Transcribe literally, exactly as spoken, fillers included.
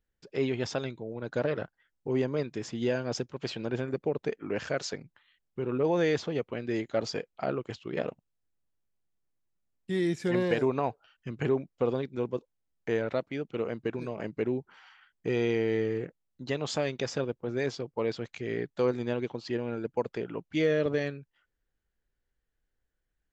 ellos ya salen con una carrera. Obviamente, si llegan a ser profesionales en el deporte, lo ejercen, pero luego de eso ya pueden dedicarse a lo que estudiaron. Sí, En suena, Perú no, en Perú, perdón, interrumpo, eh, rápido, pero en Perú no, en Perú eh, ya no saben qué hacer después de eso, por eso es que todo el dinero que consiguieron en el deporte lo pierden.